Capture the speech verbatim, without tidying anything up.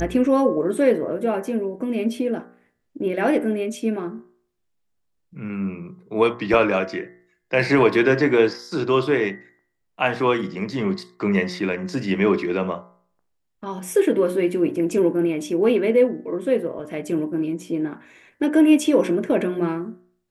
啊，听说五十岁左右就要进入更年期了，你了解更年期吗？嗯，我比较了解，但是我觉得这个四十多岁，按说已经进入更年期了，你自己没有觉得吗？哦，四十多岁就已经进入更年期，我以为得五十岁左右才进入更年期呢。那更年期有什么特征吗？